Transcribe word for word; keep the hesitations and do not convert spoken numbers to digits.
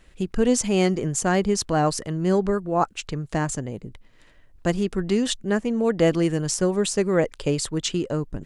He put his hand inside his blouse, and Milburgh watched him fascinated. But he produced nothing more deadly than a silver cigarette case, which he opened.